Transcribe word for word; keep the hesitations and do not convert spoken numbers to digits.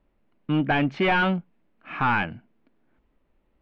唔但將喊，